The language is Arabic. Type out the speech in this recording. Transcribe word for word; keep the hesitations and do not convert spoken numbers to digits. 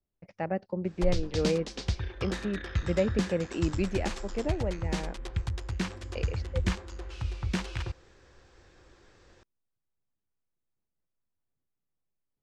مكتبة تكون بتبيع الروايات دي. انتي بدايتك كانت ايه، بي دي اف وكده ولا اشتري؟